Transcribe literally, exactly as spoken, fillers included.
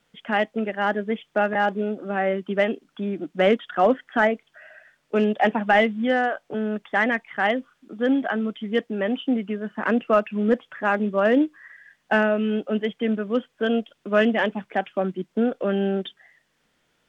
gerade sichtbar werden, weil die Welt drauf zeigt und einfach weil wir ein kleiner Kreis sind an motivierten Menschen, die diese Verantwortung mittragen wollen ähm, und sich dem bewusst sind, wollen wir einfach Plattform bieten und